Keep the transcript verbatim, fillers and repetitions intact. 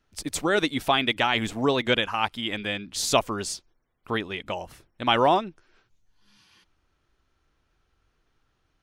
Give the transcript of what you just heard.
It's, it's rare that you find a guy who's really good at hockey and then suffers greatly at golf. Am I wrong?